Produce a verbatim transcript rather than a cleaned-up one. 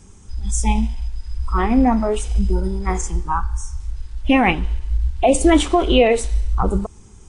Missing, climbing numbers, and building a nesting box. Hearing, asymmetrical ears of the